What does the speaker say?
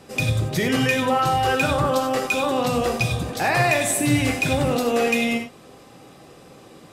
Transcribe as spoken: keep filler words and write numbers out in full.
दिल वालों को ऐसी कोई